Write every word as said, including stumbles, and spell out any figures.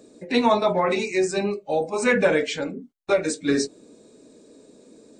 acting on the body is in opposite direction to the displacement.